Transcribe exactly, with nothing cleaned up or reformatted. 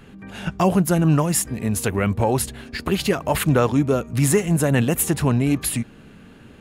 Auch in seinem neuesten Instagram-Post spricht er offen darüber, wie sehr ihn seine letzte Tournee psy